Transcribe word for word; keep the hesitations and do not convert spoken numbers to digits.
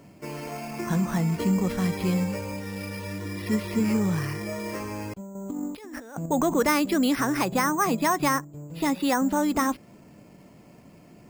缓缓经过发间，丝丝入耳。郑和，我国古代著名航海家、外交家，下西洋遭遇大